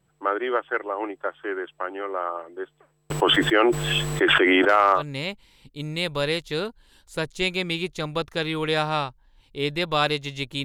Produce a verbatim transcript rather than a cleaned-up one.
Madrid va a ser la única sede española de esta exposición que seguirá. ने इन्ने ब'रे च सच्चें गै मिगी चंभत करी ओड़ेआ हा। एह्दे बारे च यकीन